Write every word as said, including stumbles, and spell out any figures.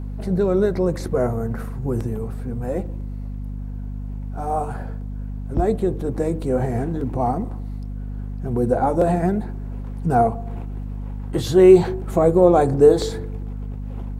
To do a little experiment with you, if you may. Uh, I'd like you to take your hand in palm, and with the other hand, now, you see, if I go like this,